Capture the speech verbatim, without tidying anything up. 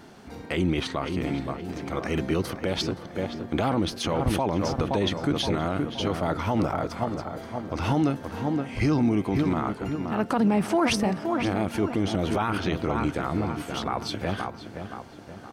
Eén misslagje kan het hele beeld verpesten. En daarom is het zo opvallend dat deze kunstenaar zo vaak handen uithaalt. Want handen, heel moeilijk om te maken. Ja, dat kan ik mij voorstellen. Ja, veel kunstenaars wagen zich er ook niet aan, of slaten ze weg.